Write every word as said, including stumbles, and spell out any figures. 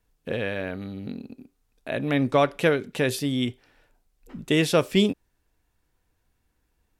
Øh, at man godt kan, kan sige, det er så fint,